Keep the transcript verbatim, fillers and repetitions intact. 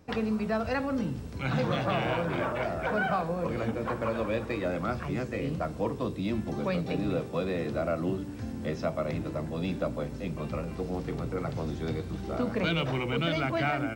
Que el invitado era por mí. Ay, por favor, por favor. Porque la gente está esperando verte y además, ay, fíjate, sí, en tan corto tiempo que Cuénteme. tú has tenido después de dar a luz esa parejita tan bonita, pues encontrar tú cómo te encuentras en las condiciones que tú estás. ¿Tú crees? Bueno, por lo menos en la cara.